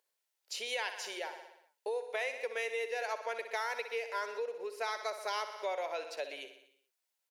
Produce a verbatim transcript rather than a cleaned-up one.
छिया छिया ओ bank manager अपन कान के आंगुर घुसा क साफ क रहल छलीह।